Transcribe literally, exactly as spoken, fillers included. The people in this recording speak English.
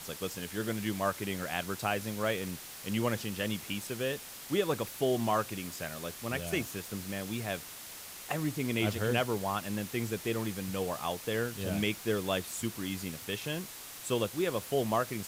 It's like, listen, if you're going to do marketing or advertising, right, and, and you want to change any piece of it, we have like a full marketing center. Like when yeah. I say systems, man, we have everything an agent can ever want, and then things that they don't even know are out there yeah. to make their life super easy and efficient. So like we have a full marketing